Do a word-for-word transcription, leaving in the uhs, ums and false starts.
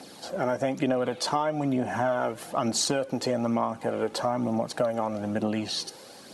And I think, you know, at a time when you have uncertainty in the market, at a time when what's going on in the Middle East